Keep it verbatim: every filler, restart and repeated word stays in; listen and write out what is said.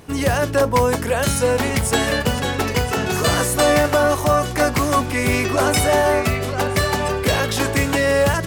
Я тобой, красавица, классная походка, губки и глаза. Как же ты не